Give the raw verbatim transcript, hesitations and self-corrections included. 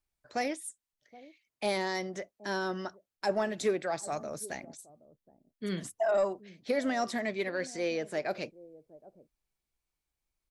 workplace. And um, I wanted to address all those things. Mm. So here's my alternative university. It's like, okay,